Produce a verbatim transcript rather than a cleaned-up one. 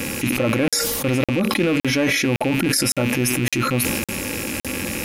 и прогресс в разработке надлежащего комплекса соответствующих